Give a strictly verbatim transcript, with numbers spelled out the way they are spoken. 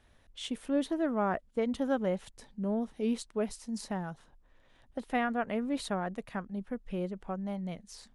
She flew to the right, then to the left, north, east, west, and south, but found on every side the company prepared upon their nets.